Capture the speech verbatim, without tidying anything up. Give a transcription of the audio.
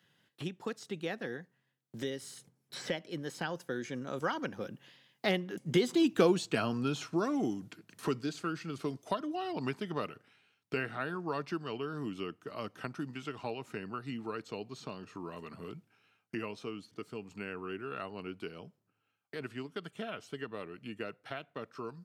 He puts together this set in the South version of Robin Hood. And Disney goes down this road for this version of the film quite a while. I mean, think about it. They hire Roger Miller, who's a, a country music Hall of Famer. He writes all the songs for Robin Hood. He also is the film's narrator, Alan Adale. And if you look at the cast, think about it. You got Pat Buttram,